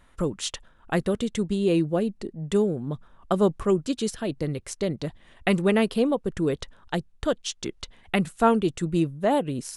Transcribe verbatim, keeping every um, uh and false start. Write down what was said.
approached, I thought it to be a white dome of a prodigious height and extent, and when I came up to it, I touched it, and found it to be very